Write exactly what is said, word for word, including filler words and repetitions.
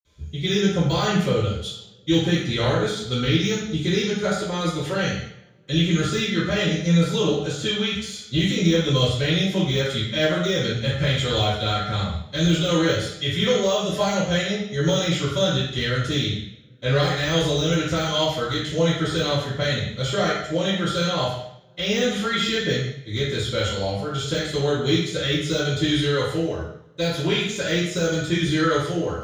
You can even combine photos. You'll pick the artist, the medium, you can even customize the frame. And you can receive your painting in as little as two weeks. You can give the most meaningful gift you've ever given at paint your life dot com. And there's no risk. If you don't love the final painting, your money's refunded, guaranteed. And right now is a limited time offer. Get twenty percent off your painting. That's right, twenty percent off and free shipping. To get this special offer, just text the word weeks to eight seven two zero four. That's weeks to eight seven two zero four.